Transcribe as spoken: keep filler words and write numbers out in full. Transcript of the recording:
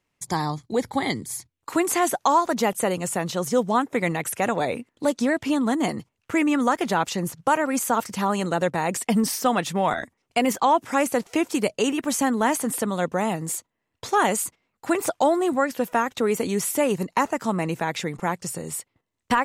style with Quince. Quince has all the jet-setting essentials you'll want for your next getaway, like European linen, premium luggage options, buttery soft Italian leather bags, and so much more. And is all priced at fifty to eighty percent less than similar brands. Plus, Quince only works with factories that use safe and ethical manufacturing practices.